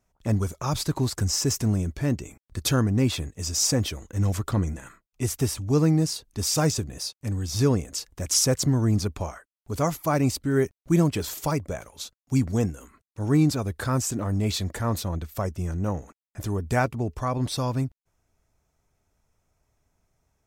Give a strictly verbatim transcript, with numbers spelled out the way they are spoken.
And with obstacles consistently impending, determination is essential in overcoming them. It's this willingness, decisiveness, and resilience that sets Marines apart. With our fighting spirit, we don't just fight battles, we win them. Marines are the constant our nation counts on to fight the unknown. And through adaptable problem solving,